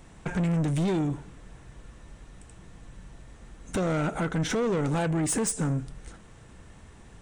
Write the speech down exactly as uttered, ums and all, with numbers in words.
happening in the view, the our controller library system